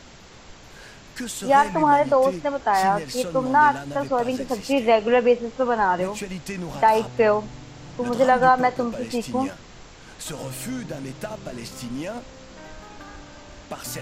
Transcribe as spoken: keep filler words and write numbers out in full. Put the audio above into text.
यार तुम्हारे दोस्त ने बताया कि तुम ना आजकल सोयाबीन की सब्जी रेगुलर बेसिस पे बना रहे हो, डाइट पे हो, तो मुझे लगा मैं तुमसे सीखूं।